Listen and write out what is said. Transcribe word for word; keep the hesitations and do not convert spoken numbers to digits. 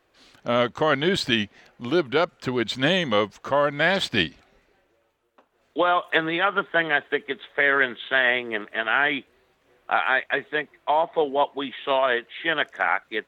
uh, Carnoustie lived up to its name of Carnasty. Well, and the other thing I think it's fair in saying, and, and I, I I think off of what we saw at Shinnecock, it